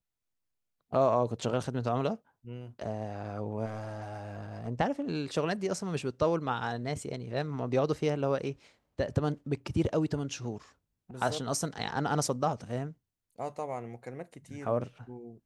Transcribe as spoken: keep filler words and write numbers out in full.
اه اه كنت شغال خدمة عملاء. امم. آه وانت عارف الشغلانات دي اصلا مش بتطول مع الناس، يعني فاهم، هما بيقعدوا فيها اللي هو ايه، ت- تمن بالكتير قوي تمن شهور. علشان بالظبط. اصلا يعني انا انا صدعت، فاهم اه طبعا المكالمات كتير الحوار.